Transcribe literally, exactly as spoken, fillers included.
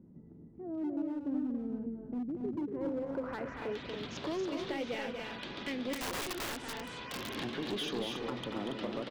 Hello, my name is Anna, and this is the local high school. School está allá, and this is the class. And this is Shua, after another